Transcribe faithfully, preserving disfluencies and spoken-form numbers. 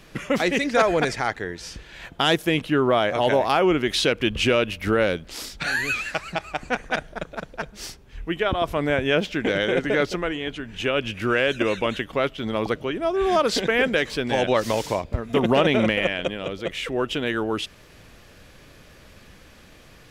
I think that one is Hackers. I think you're right, okay. Although I would have accepted Judge Dredd. We got off on that yesterday. Somebody answered Judge Dredd to a bunch of questions, and I was like, well, you know, there's a lot of spandex in there. Paul Blart Mall Cop. The Running Man, you know, it was like Schwarzenegger wore